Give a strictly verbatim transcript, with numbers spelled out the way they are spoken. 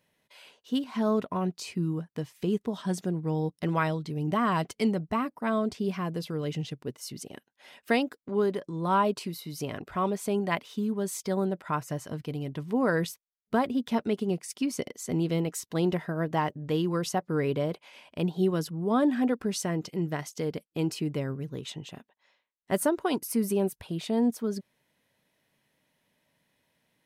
He held on to the faithful husband role, and while doing that, in the background, he had this relationship with Suzanne. Frank would lie to Suzanne, promising that he was still in the process of getting a divorce, but he kept making excuses and even explained to her that they were separated and he was one hundred percent invested into their relationship. At some point, Suzanne's patience was